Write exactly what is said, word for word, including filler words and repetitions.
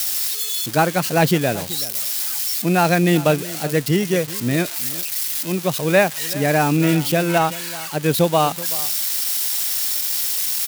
घर का खलाशी ले लो। उन्होंने आखा नहीं बस अच्छा ठीक है। मैं उनको बोला यार हमने इंशाल्लाह आज सुबह